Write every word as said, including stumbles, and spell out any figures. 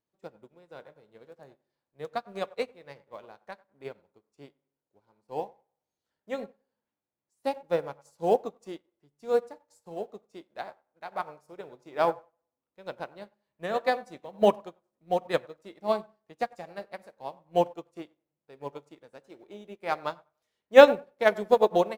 chuẩn đúng bây giờ em phải nhớ cho thầy. Nếu các nghiệp x như này gọi là các điểm cực trị của hàm số. Nhưng xét về mặt số cực trị thì chưa chắc số cực trị đã đã bằng số điểm cực trị đâu. Các em cẩn thận nhé. Nếu các em chỉ có một cực một điểm cực trị thôi thì chắc chắn là em sẽ có một cực trị. Thì một cực trị là giá trị của y đi kèm mà. Nhưng các em trùng phức bậc bốn này